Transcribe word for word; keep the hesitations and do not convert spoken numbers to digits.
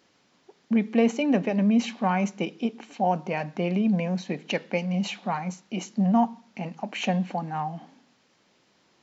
Replacing the Vietnamese rice they eat for their daily meals with Japanese rice is not an option for now.